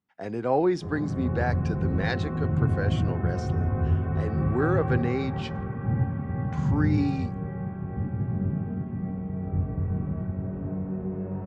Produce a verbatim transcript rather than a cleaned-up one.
And it always brings me back to the magic of professional wrestling. And we're of an age pre